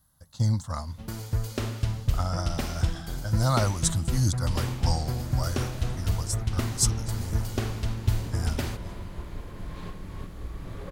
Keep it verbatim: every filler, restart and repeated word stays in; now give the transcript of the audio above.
that came from. Uh, and then I was confused. I'm like, well, why are we here? What's the purpose of this meeting? And